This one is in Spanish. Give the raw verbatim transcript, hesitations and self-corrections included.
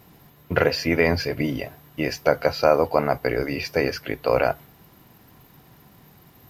Reside en Sevilla y está casado con la periodista y escritora